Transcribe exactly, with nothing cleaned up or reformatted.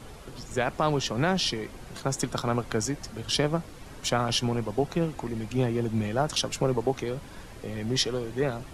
זה היה פעם ראשונה שנכנסתי לתחנה מרכזית באר שבע, בשעה שמונה בבוקר, כולי מגיע ילד מאילת, עכשיו שמונה בבוקר, מי שלא יודע,